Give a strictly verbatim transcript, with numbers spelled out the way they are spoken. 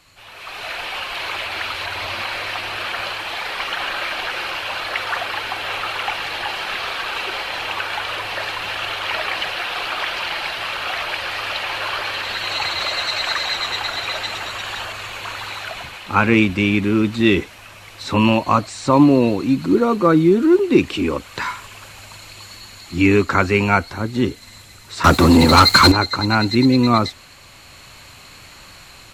歩いているうち、その暑さもいくらか緩んできよった。夕風が立ち、里にはかなかなゼミが